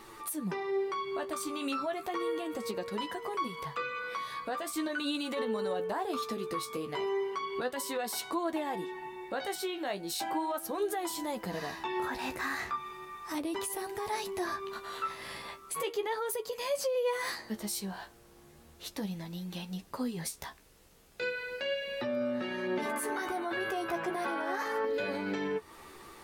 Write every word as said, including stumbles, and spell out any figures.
つも私に見惚れた人間たちが取り囲んでいた。私の右に出る者は誰一人としていない。私は思考であり、私以外に思考は存在しないからだ。これがアレキサンドライト。素敵な宝石ね、ジュリア。私は一人の人間に恋をした。いつまでも見ていたくなるわ。